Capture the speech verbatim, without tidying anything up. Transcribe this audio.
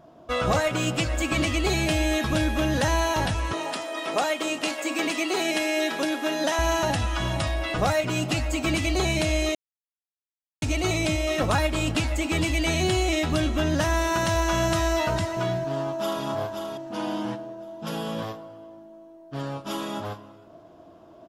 होडी गिच गिली गिली बुलबुला, होडी गिच गिली गिली बुलबुला, होडी गिच गिली गिली गिली, होडी गिच गिली गिली बुलबुला।